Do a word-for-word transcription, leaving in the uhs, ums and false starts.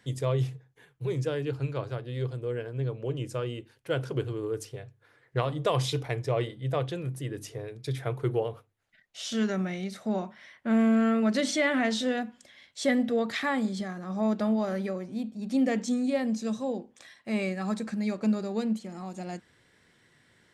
拟交易，模拟交易就很搞笑，就有很多人那个模拟交易赚特别特别多的钱，然后一到实盘交易，一到真的自己的钱就全亏光了。是的，没错。嗯，我这先还是先多看一下，然后等我有一一定的经验之后，哎，然后就可能有更多的问题了，然后我再来